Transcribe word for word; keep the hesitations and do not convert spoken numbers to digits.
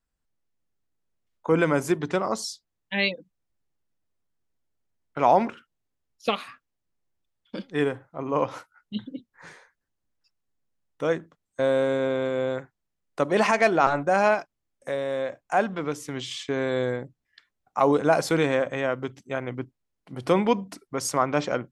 كل ما تزيد بتنقص. ايوه العمر. صح. ايه ده الله. طيب آه... طب ايه الحاجة اللي عندها آه... قلب بس مش آه... او لا سوري، هي هي بت... يعني بت... بتنبض بس ما عندهاش قلب.